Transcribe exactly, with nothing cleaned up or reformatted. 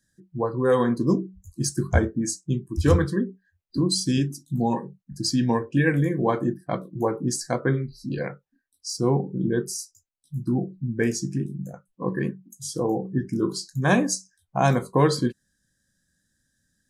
What we are going to do is to hide this input geometry to see it more, to see more clearly what it have, what is happening here. So let's do basically that. Okay, so it looks nice, and of course,